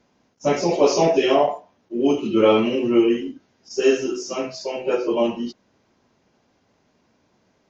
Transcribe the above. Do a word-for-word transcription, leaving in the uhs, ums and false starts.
cinq cent soixante et un route de la Mongerie, seize, cinq cent quatre-vingt-dix.